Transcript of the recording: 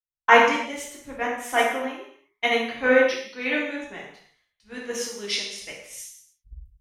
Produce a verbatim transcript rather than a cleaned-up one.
I did this to prevent cycling and encourage greater movement through the solution space.